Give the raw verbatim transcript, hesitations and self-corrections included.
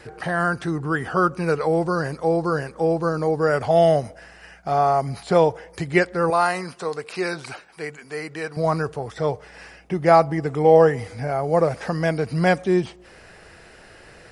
The parent who'd rehearsing it over and over and over and over at home. Um, so to get their lines, so the kids, they they did wonderful. So to God be the glory. Uh, what a tremendous message.